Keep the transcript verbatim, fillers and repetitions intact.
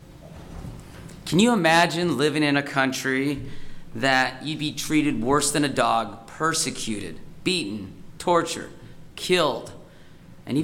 Can you imagine living in a country that you'd be treated worse than a dog, persecuted, beaten, tortured, killed,